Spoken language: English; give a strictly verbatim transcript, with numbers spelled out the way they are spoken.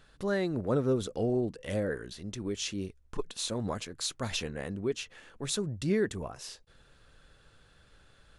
playing one of those old airs into which he put so much expression and which were so dear to us.